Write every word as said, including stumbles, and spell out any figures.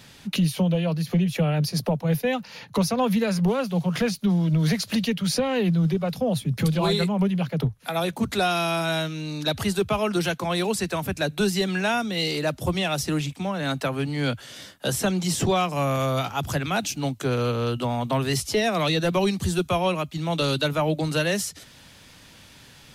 qui sont d'ailleurs disponibles sur r m c sport point f r. Concernant Villas-Boas, donc on te laisse nous, nous expliquer tout ça et nous débattrons ensuite. Puis on dira oui. également un mot du mercato. Alors écoute, la, la prise de parole de Jacques-Henri Hérault, c'était en fait la deuxième lame et la première assez logiquement, elle est intervenue euh, samedi soir euh, après le match, donc euh, dans, dans le vestiaire. Alors il y a d'abord eu une prise de parole rapidement de, d'Alvaro González.